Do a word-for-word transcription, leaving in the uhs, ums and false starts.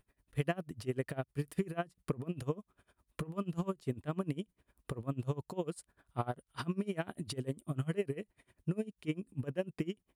ᱯᱷᱮᱰᱟᱛ ᱡᱮᱞᱮᱠᱟ ᱯᱨᱤᱛᱷᱤᱨᱟᱡᱽ ᱯᱨᱚᱵᱚᱱᱫᱷᱚ, ᱯᱨᱚᱵᱚᱱᱫᱷᱚ ᱪᱤᱱᱛᱟᱢᱚᱱᱤ, ᱯᱨᱚᱵᱚᱱᱫᱷᱚ ᱠᱳᱥ ᱟᱨ ᱟᱦᱢᱤᱭᱟᱜ ᱡᱮᱞᱮᱧ ᱚᱱᱚᱬᱦᱮ ᱨᱮ ᱱᱩᱭ ᱠᱤᱝᱵᱚᱫᱚᱱᱛᱤ